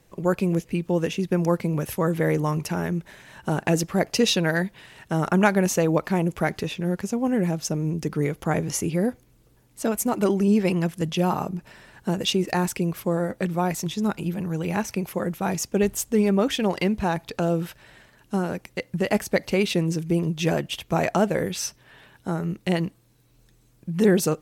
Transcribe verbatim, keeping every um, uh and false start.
working with people that she's been working with for a very long time. Uh, as a practitioner, uh, I'm not going to say what kind of practitioner because I want her to have some degree of privacy here. So it's not the leaving of the job uh, that she's asking for advice, and she's not even really asking for advice, but it's the emotional impact of uh, the expectations of being judged by others. Um, and there's a,